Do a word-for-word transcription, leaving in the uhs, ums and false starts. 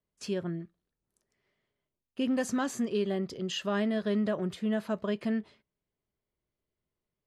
Tieren. Gegen das Massenelend in Schweine-, Rinder- und Hühnerfabriken